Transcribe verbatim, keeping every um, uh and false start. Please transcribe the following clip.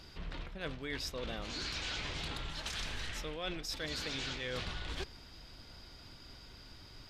kind of weird slowdown. So one strange thing you can do